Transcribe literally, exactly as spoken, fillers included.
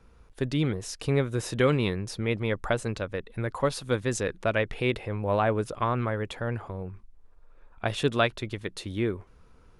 Phaedimus, king of the Sidonians, made me a present of it in the course of a visit that I paid him while I was on my return home. I should like to give it to you."